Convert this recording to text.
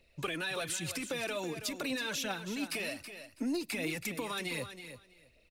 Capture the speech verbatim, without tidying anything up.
Pre najlepších tipérov ti prináša Nike. Nike je tipovanie.